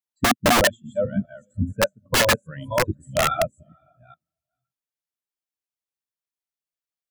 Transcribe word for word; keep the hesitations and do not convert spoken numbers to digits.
two questions. And set the call frame to five.